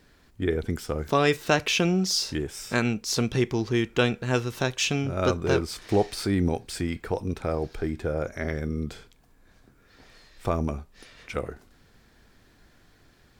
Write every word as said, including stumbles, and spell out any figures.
Yeah, I think so. Five factions? Yes. And some people who don't have a faction? Uh, but there's that... Flopsy, Mopsy, Cottontail Peter, and Farmer Joe.